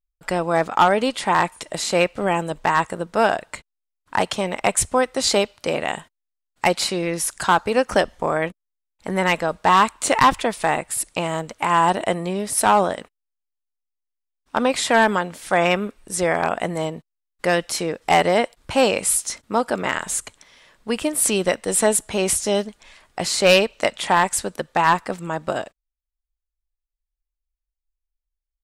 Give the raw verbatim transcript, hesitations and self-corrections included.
where I've already tracked a shape around the back of the book, I can export the shape data. I choose Copy to Clipboard, and then I go back to After Effects and add a new solid. I'll make sure I'm on frame zero and then go to Edit, Paste, Mocha Mask. We can see that this has pasted a shape that tracks with the back of my book.